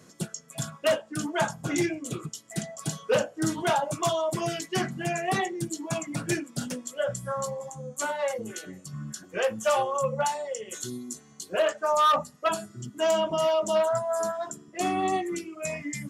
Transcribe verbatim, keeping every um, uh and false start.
That's the rap for you. That's the right, mama. Just any way you do. That's alright. That's alright. That's alright. Now, mama. Any way you